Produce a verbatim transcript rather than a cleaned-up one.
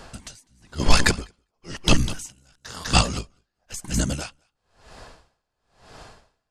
كواكب الطنس مغلو أسنملا